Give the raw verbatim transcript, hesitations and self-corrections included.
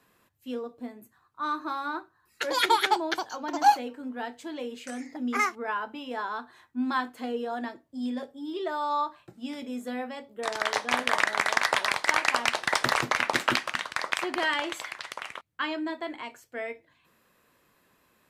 Philippines. Uh-huh. First and foremost, I want to say congratulations to Miss Rabia Mateo ng Iloilo. You deserve it, girl. So guys, I am not an expert.